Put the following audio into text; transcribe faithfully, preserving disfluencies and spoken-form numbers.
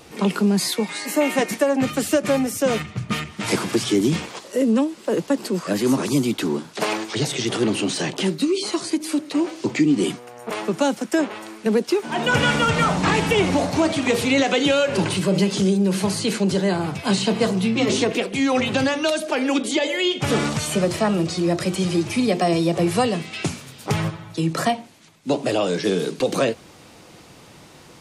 Parle comme un sourd. Ça, en fait, tout à l'heure, ne pas ça, toi, mais ça. T'as compris ce qu'il a dit? euh, Non, pas, pas tout. Ah, j'ai moi rien du tout. Hein. Regarde ce que j'ai trouvé dans son sac. D'où il sort cette photo? Aucune idée. Papa, photo? La voiture? Ah non, non, non, non! Arrêtez! Pourquoi tu lui as filé la bagnole? Donc, tu vois bien qu'il est inoffensif, on dirait un, un chien perdu. Mais un chien perdu, on lui donne un os, pas une Audi A huit! Si c'est votre femme qui lui a prêté le véhicule, il n'y a, a pas eu vol. Il y a eu prêt. Bon, ben alors, je... pour prêt.